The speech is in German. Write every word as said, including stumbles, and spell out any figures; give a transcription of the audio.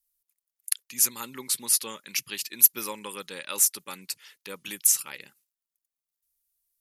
Diesem Handlungsmuster entspricht insbesondere der erste Band der Blitz-Reihe.